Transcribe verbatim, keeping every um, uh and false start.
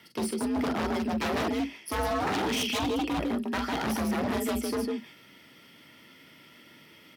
Die zusammengeordneten Bauern, sondern auch eine ständige und wache Auseinandersetzung